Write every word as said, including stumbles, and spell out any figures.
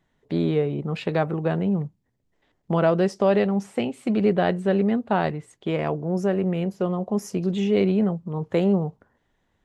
e não chegava em lugar nenhum. Moral da história eram sensibilidades alimentares, que é alguns alimentos eu não consigo digerir, não, não tenho